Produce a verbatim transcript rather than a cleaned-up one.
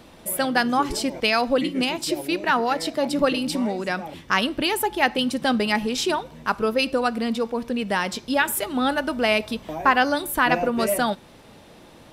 São da Nortetel Rolinnet Fibra Ótica de Rolim de Moura. A empresa, que atende também a região, aproveitou a grande oportunidade e a Semana do Black para lançar a promoção